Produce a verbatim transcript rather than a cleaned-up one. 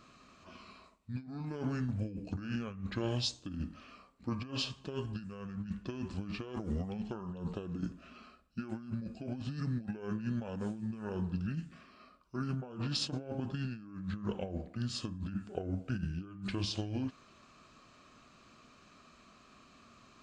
नुरुल्ला अमीन भोकरे यांच्या हस्ते प्रजासत्ताक दिनानिमित्त ध्वजारोहण करण्यात आले. यावेळी मुखवजीर मुलांनी मानवंदना दिली आणि माजी सभापती निरंजन आवटी, संदीप आवटी यांच्यासह